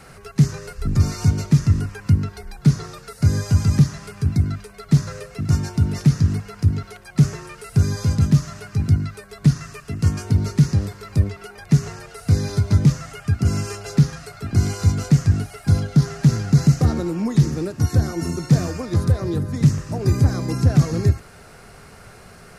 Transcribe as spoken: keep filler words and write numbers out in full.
At the sound of the bell, will you stay on your feet? Only time will tell. And if